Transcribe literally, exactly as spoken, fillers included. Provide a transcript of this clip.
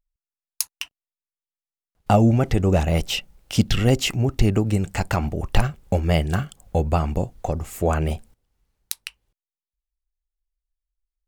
Auma tedo ga rech. Kit rech motedo gin kaka mbuta, omena, obambo kod fwane.